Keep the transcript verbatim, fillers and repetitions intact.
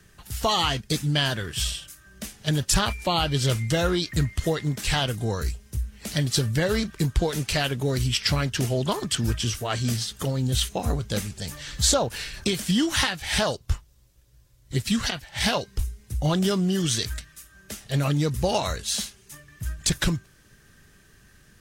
five, it matters. And the top five is a very important category. And it's a very important category he's trying to hold on to, which is why he's going this far with everything. So, if you have help, if you have help on your music and on your bars to compete,